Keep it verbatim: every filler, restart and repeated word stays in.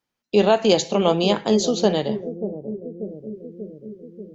Irrati-astronomia hain zuzen ere.